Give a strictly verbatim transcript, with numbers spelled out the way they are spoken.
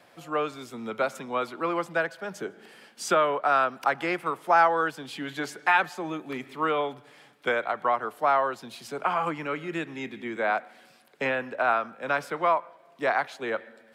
roses, and the best thing was it really wasn't that expensive. So um, I gave her flowers, and she was just absolutely thrilled that I brought her flowers, and she said, oh, you know, you didn't need to do that. And, um, and I said, well, yeah, actually,